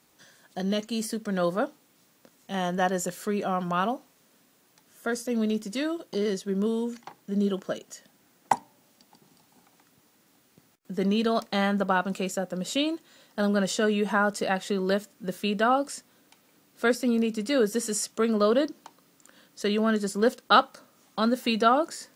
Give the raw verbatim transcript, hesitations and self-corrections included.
a Necchi Supernova, and that is a free arm model. First thing we need to do is remove the needle plate. The needle and the bobbin case out the machine, and I'm going to show you how to actually lift the feed dogs. First thing you need to do is, this is spring loaded, so you want to just lift up on the feed dogs